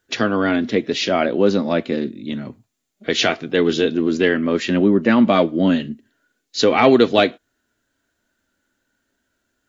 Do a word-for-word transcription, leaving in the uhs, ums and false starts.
turn around and take the shot. It wasn't like a, you know, a shot that there was a, that was there in motion, and we were down by one. So I would have liked